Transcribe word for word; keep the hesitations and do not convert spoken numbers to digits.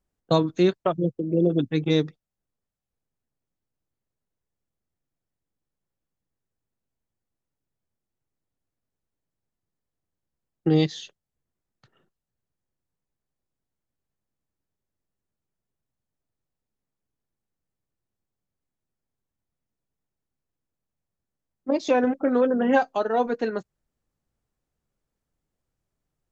طب ايه رأيك في الجانب الإيجابي؟ ماشي. ماشي، يعني ممكن نقول إن هي قربت المسافة.